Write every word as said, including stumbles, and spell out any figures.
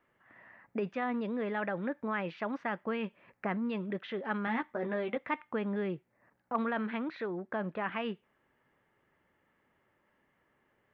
Để cho những người lao động nước ngoài sống xa quê cảm nhận được sự ấm áp ở nơi đất khách quê người, ông Lâm Hán Sửu còn cho hay.